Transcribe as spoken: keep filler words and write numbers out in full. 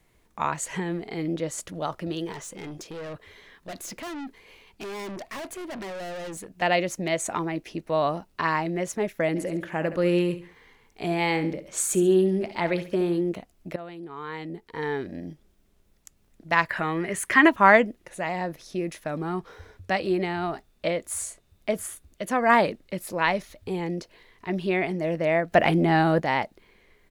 awesome and just welcoming us into what's to come. And I would say that my low is that I just miss all my people. I miss my friends incredibly, and seeing everything going on um, back home is kind of hard because I have huge FOMO. But, you know, it's it's it's all right. It's life, and I'm here and they're there. But I know that